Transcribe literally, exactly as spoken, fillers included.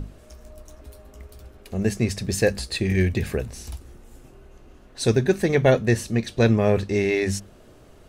And this needs to be set to difference. So the good thing about this mix blend mode is